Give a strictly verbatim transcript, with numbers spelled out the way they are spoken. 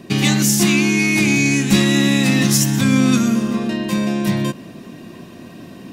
can see this through.